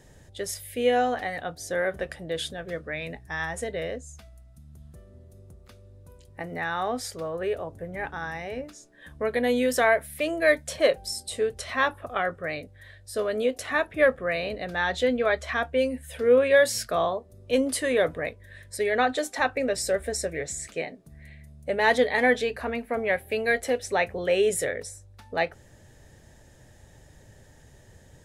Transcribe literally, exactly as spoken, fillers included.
Just feel and observe the condition of your brain as it is. And now slowly open your eyes. We're going to use our fingertips to tap our brain. So when you tap your brain, imagine you are tapping through your skull into your brain. So you're not just tapping the surface of your skin. Imagine energy coming from your fingertips like lasers, like